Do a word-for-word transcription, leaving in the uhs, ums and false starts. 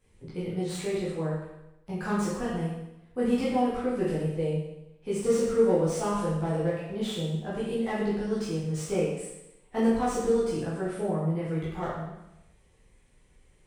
in administrative work, and consequently, when he did not approve of anything, his disapproval was softened by the recognition of the inevitability of mistakes and the possibility of reform in every department.